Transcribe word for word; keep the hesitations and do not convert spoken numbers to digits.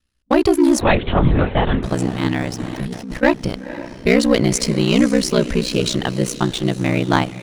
Why doesn't his wife tell him of that unpleasant mannerism so he can correct it? Bears witness to the universal appreciation of this function of married life.